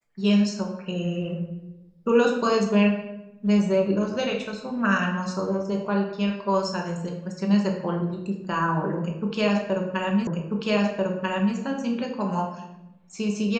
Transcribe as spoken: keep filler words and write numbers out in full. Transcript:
pienso que tú los puedes ver desde los derechos humanos o desde cualquier cosa, desde cuestiones de política o lo que tú quieras, pero para mí, lo que tú quieras, pero para mí es tan simple como si siguieras